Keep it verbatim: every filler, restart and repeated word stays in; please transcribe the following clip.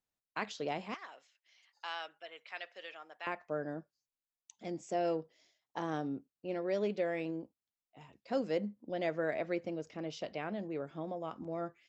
Actually, I have, um, but had kind of put it on the back burner. And so, um, you know, really during uh, COVID, whenever everything was kind of shut down and we were home a lot more,